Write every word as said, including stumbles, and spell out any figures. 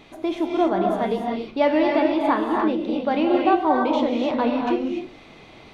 ते शुक्रवारी झाले। यावेळी त्यांनी सांगितले की परिणीता फाउंडेशनने आयोजित